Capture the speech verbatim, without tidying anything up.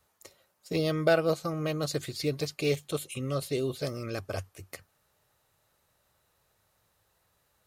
Sin embargo, son menos eficientes que estos y no se usan en la práctica.